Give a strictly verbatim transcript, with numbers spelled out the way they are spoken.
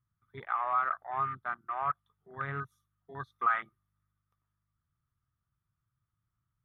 We are on the North Wales coastline.